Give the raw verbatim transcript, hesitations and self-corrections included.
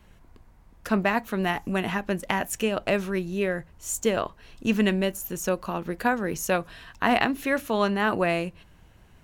come back from that when it happens at scale every year still, even amidst the so-called recovery. So I, I'm fearful in that way.